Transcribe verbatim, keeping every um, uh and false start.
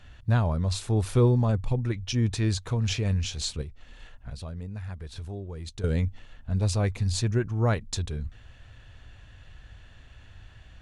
Now I must fulfill my public duties conscientiously, as I'm in the habit of always doing, and as I consider it right to do.